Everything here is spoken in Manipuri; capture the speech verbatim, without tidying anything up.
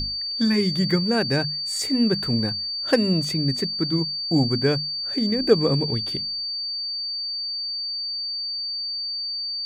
ꯂꯩꯒꯤ ꯒꯝꯂꯥꯗ ꯁꯤꯟꯕ ꯊꯨꯡꯅ ꯍꯟꯁꯤꯡꯅ ꯆꯠꯄꯗꯨ ꯎꯕꯗ ꯍꯩꯅꯗꯕ ꯑꯃ ꯑꯣꯏꯈꯤ꯫